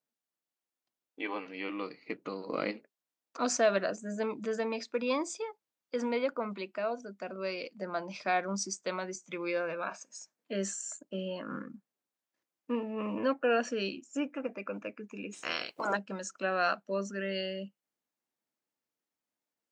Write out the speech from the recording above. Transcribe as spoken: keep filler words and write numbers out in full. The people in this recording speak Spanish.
Y bueno, yo lo dejé todo a él. O sea, verás, desde m desde mi experiencia, es medio complicado tratar de de manejar un sistema distribuido de bases. Es, em, mm, no creo si sí creo que te conté que utilicé una que mezclaba Postgre